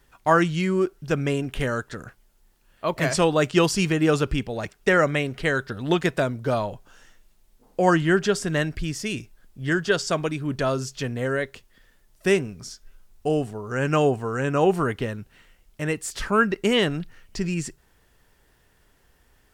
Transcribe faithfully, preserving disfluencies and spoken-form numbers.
are you the main character? Okay. And so, like, you'll see videos of people like, they're a main character. Look at them go. Or you're just an N P C. You're just somebody who does generic things over and over and over again. And it's turned in to these